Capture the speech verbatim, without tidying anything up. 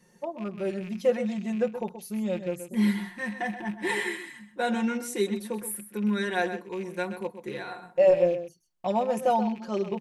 Ama böyle bir kere giydiğinde kopsun yakası. Ben onun şeyini çok sıktım o herhalde o yüzden koptu ya. Evet. Ama mesela onun kalıbı